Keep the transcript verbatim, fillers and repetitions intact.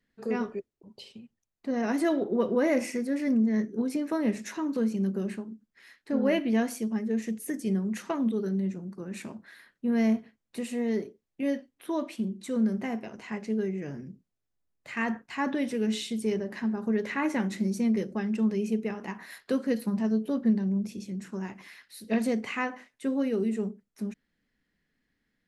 歌都比较好听。对，而且我我我也是，就是你的吴青峰也是创作型的歌手，对，我也嗯比较喜欢就是自己能创作的那种歌手，因为就是因为作品就能代表他这个人，他他对这个世界的看法，或者他想呈现给观众的一些表达，都可以从他的作品当中体现出来，而且他就会有一种。